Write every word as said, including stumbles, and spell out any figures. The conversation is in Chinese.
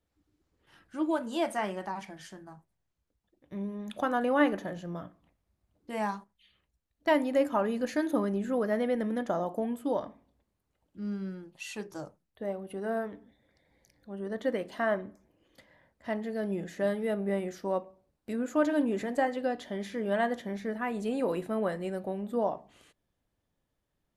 如果你也在一个大城市呢？嗯，换到另外一个城市吗？对呀，但你得考虑一个生存问题，就是我在那边能不能找到工作。嗯，是的，对，我觉得，我觉得这得看，看这个女生愿不愿意说。比如说，这个女生在这个城市原来的城市，她已经有一份稳定的工作，